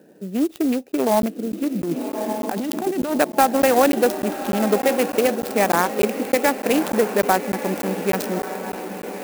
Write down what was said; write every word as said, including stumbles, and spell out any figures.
vinte mil quilômetros de duto. A gente convidou o deputado Leônidas Cristina, do P D T do Ceará, ele que esteve à frente desse debate na Comissão de Viações